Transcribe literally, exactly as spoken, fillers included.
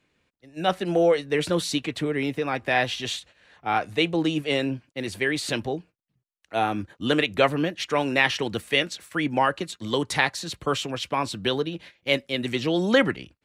Nothing more. There's no secret to it or anything like that. It's just uh, they believe in, and it's very simple, um, limited government, strong national defense, free markets, low taxes, personal responsibility, and individual liberty.